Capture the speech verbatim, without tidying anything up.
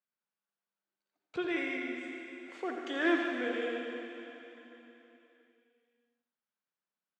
Please forgive me.